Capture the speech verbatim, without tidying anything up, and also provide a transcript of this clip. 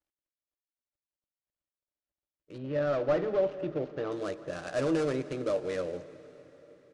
Yeah, why do Welsh people sound like that? I don't know anything about Wales.